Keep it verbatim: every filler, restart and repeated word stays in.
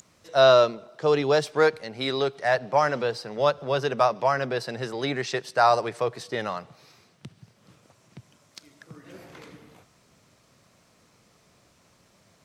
Um, Cody Westbrook, and he looked at Barnabas, and what was it about Barnabas and his leadership style that we focused in on?